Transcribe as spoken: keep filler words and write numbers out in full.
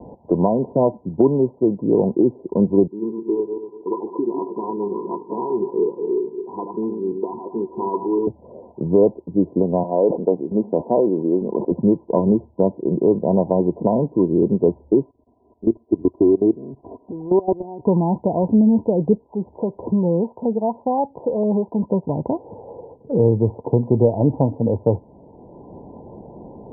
Gemeinschaft, die Bundesregierung, ich, unsere Dienste, aber auch viele Afghanen und Afghanen hatten, die dachten, Kabul wird sich länger halten. Das ist nicht der Fall gewesen und es nützt auch nicht, das in irgendeiner Weise klein zu reden. Das ist nicht zu beschönigen. So, Herr Thomas, der Außenminister ergibt sich zerknirscht, Herr Grafrath. Äh, hilft uns das weiter? Äh, das könnte der Anfang von etwas